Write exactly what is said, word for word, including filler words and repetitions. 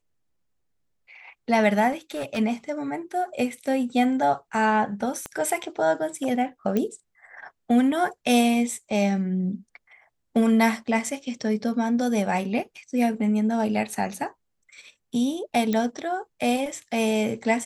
La verdad es que en este momento estoy yendo a dos cosas que puedo considerar hobbies. Uno es em, unas clases que estoy tomando de baile, estoy aprendiendo a bailar salsa. Y el otro es eh, clases